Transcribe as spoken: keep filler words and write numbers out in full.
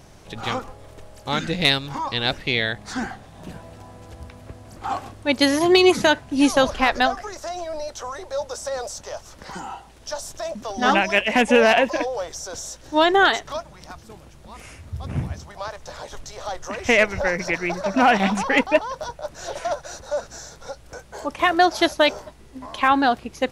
to jump onto him and up here. Wait, does this mean he sells he sells cat milk? Everything you need to rebuild the sand skiff. Just think the no? not gonna answer that. Oasis. Why not? It's good we have so much water. Otherwise, we might have died of dehydration. I have a very good reason for not answering that. Well, cat milk's just like cow milk, except